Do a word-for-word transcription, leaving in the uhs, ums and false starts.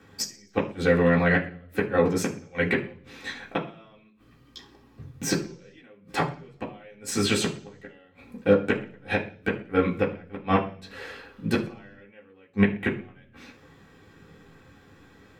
see sculptures everywhere. I'm like, I gotta figure out what this is when I get. Um, so you know, time goes by, and this is just sort of like a, a bit of the head, bit of the, the back of the mind desire. I never like made good on it.